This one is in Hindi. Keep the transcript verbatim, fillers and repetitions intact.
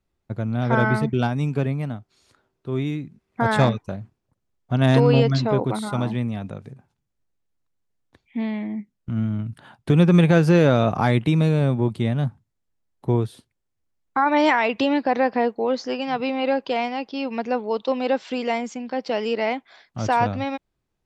करना है, अगर अभी से हाँ प्लानिंग करेंगे ना तो ही अच्छा हाँ, होता है। है ना, एंड तो ही मोमेंट अच्छा पे होगा, कुछ समझ हाँ। में नहीं आता फिर। हम्म। हम्म। तूने तो मेरे ख्याल से आईटी में वो किया है ना, कोर्स। हाँ, मैंने आईटी में कर रखा है कोर्स, लेकिन अभी मेरा क्या है ना कि मतलब वो तो मेरा फ्रीलांसिंग का चल ही रहा है। अच्छा। साथ में